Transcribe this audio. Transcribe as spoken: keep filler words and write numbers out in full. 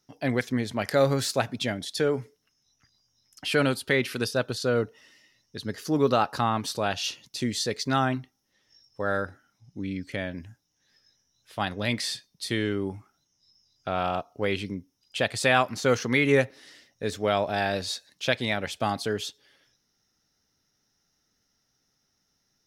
And with me is my co-host, Slappy Jones, too. Show notes page for this episode is mcflugel.com slash 269, where we, you can find links to uh, ways you can check us out on social media, as well as checking out our sponsors.